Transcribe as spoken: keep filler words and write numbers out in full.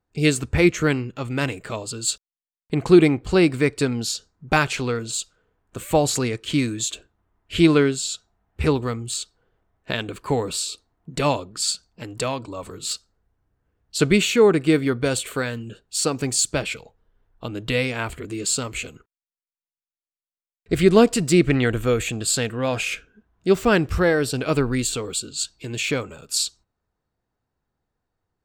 He is the patron of many causes, including plague victims, bachelors, the falsely accused, healers, pilgrims, and of course, dogs and dog lovers. So be sure to give your best friend something special on the day after the Assumption. If you'd like to deepen your devotion to Saint Roch, you'll find prayers and other resources in the show notes.